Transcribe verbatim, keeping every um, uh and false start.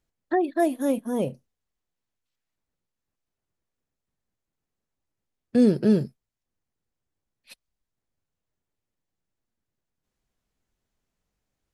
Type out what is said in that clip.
はいはいはいはい。うんうん。